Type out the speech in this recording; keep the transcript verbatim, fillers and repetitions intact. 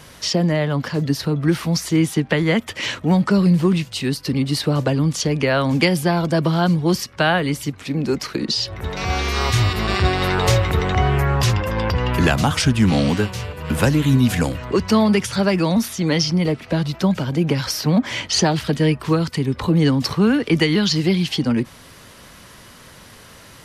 Chanel en crêpe de soie bleu foncé et ses paillettes, ou encore une voluptueuse tenue du soir Balenciaga en gazard d'Abraham rose pâle et ses plumes d'autruche. La marche du monde, Valérie Nivelon. Autant d'extravagances imaginées la plupart du temps par des garçons. Charles Frederick Worth est le premier d'entre eux, et d'ailleurs j'ai vérifié dans le